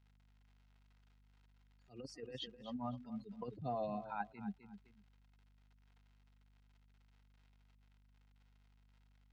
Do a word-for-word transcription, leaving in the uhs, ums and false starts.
خلاص يا باشا، طالما انت مظبطها هعتمد.